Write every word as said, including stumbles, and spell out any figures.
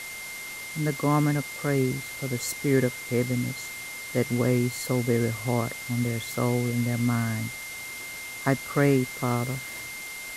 and the garment of praise for the spirit of heaviness that weighs so very hard on their soul and their mind. I pray, Father,